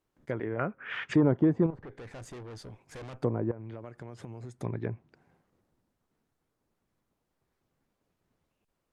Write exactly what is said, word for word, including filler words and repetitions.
calidad. Sí, no, aquí decimos que te deja ciego eso. Se llama Tonayán, la marca más famosa es Tonayán.